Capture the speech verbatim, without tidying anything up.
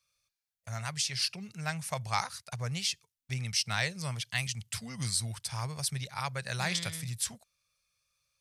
Und dann habe ich hier stundenlang verbracht, aber nicht wegen dem Schneiden, sondern weil ich eigentlich ein Tool gesucht habe, was mir die Arbeit erleichtert mhm. für die Zukunft.